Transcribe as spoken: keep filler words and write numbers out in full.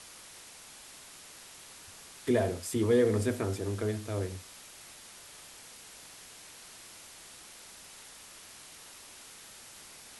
Claro, sí, voy a conocer Francia, nunca había estado ahí.